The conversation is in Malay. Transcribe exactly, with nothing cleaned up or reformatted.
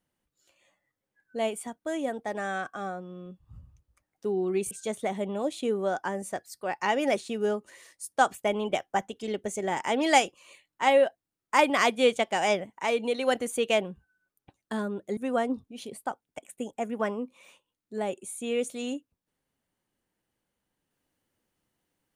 Like siapa yang tak nak um to risk, just let her know, she will unsubscribe. I mean like she will stop standing that particular person lah. I mean like I I nak aja cakap kan. I nearly want to say kan, um everyone, you should stop texting everyone. Like seriously,